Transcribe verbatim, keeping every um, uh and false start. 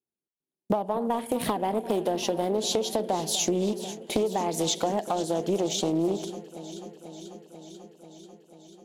بابام وقتی خبر پیدا شدن شش تا دستشویی توی ورزشگاه آزادی رو شنید